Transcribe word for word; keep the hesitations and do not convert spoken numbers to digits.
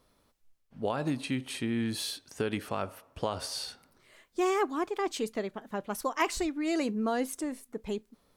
Why did you choose thirty-five plus? Yeah, why did I choose thirty-five plus? Well, actually, really, most of the people